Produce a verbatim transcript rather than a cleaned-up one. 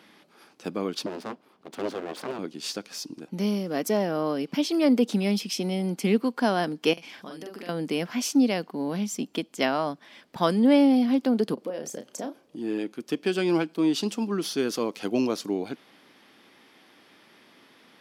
대박을 치면서 전설을 성공하기 시작했습니다. 네, 맞아요. 팔십 년대 김현식 씨는 들국화와 함께 언더그라운드의 화신이라고 할 수 있겠죠. 번외 활동도 돋보였었죠. 예, 그 대표적인 활동이 신촌블루스에서 개공 가수로 활